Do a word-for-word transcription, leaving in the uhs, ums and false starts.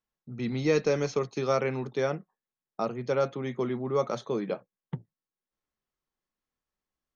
Bi mila eta hemezortzigarren urtean argitaraturiko liburuak asko dira.